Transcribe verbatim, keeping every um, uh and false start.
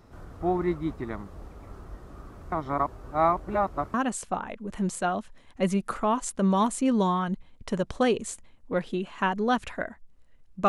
Satisfied with himself as he crossed the mossy lawn to the place where he had left her.